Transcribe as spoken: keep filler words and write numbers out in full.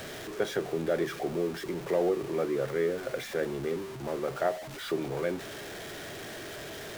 Efectes secundaris comuns inclouen la diarrea, estrenyiment, mal de cap, somnolència.